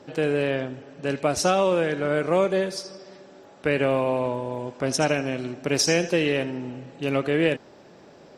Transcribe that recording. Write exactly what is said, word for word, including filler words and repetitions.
De, del pasado, de los errores, pero pensar en el presente y en, y en lo que viene.